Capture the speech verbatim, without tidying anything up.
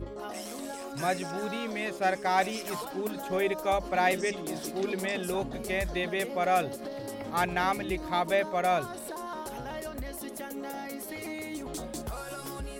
मजबूरी में सरकारी इसकुल छोड़ि कऽ प्राइवेट इसकुलमे लोककेँ देबय पड़ल आ नाम लिखाबय पड़ल।